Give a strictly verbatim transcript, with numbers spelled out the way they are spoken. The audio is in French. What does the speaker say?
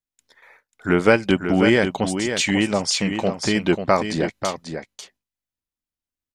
Le Val-de-Bouët a constitué l'ancien comté de Pardiac.